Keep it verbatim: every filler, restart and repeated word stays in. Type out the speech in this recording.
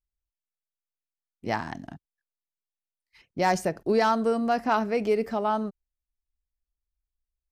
Yani. Ya işte uyandığında kahve, geri kalan